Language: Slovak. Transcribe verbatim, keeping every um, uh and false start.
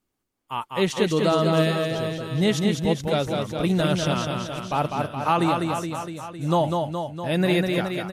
A, a ešte, ešte dodáme, že dnešný podcast nám prináša partner Allianz. No, Henrietka.